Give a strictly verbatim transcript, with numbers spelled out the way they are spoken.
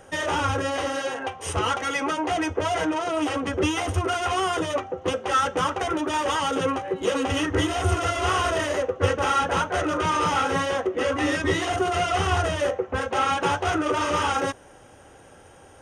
సాకలి మంగలి పోరలు ఎంబీబీఎస్ కావాలి పెద్ద డాక్టర్లు కావాలి ఎంబీబీఎస్ కావాలి పెద్ద డాక్టర్లు కావాలి ఎంబీబీఎస్ కావాలి పెద్ద డాక్టర్లు కావాలి